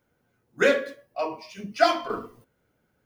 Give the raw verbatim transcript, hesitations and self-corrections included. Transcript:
Ripped ocean jumper.